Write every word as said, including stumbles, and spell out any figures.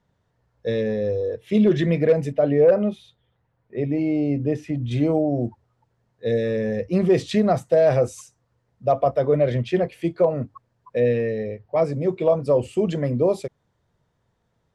é, filho de imigrantes italianos, ele decidiu é, investir nas terras da Patagônia Argentina, que ficam é, quase mil quilômetros ao sul de Mendoza,